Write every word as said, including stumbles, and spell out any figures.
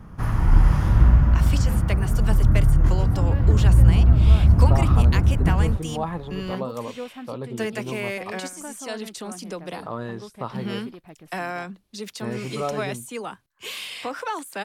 A Fiča si tak na sto dvadsať percent, bolo to úžasné. Konkrétne, aké talenty... Mm, to je také... Uh, čo si zistila, že v čom si dobrá? Mm-hmm. Uh, že v čom je tvoja sila? Pochvál sa.